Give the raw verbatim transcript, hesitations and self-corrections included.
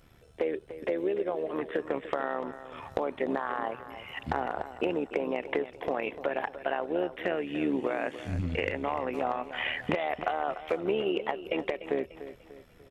They they really don't want me to confirm or deny uh, anything at this point, but I, but I will tell you, Russ, and all of y'all, that uh, for me, I think that the